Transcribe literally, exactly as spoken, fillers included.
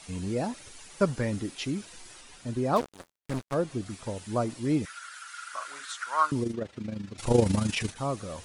Maniac, the Bandit Chief, and the Outlaw can hardly be called light reading, but we strongly recommend the poem on Chicago.